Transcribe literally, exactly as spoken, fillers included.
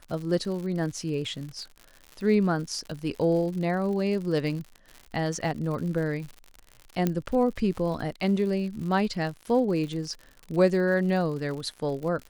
of little renunciations, three months of the old narrow way of living, as at Norton Bury, and the poor people at Enderley might have full wages whether or no there was full work.